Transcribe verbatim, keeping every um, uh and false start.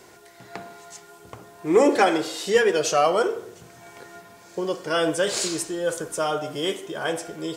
Nun kann ich hier wieder schauen. hundertdreiundsechzig ist die erste Zahl, die geht, die eins geht nicht.